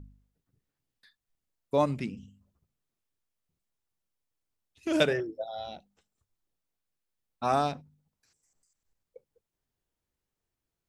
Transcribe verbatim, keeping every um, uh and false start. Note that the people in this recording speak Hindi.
कौन थी? अरे यार। हाँ।